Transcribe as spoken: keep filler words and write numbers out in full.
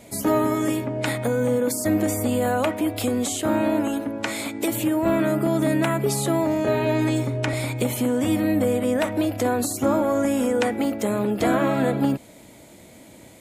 Slowly, a little sympathy, I hope you can show me. If you wanna go, then I'll be so lonely. If you're leaving, baby, let me down slowly. Let me down, down, let me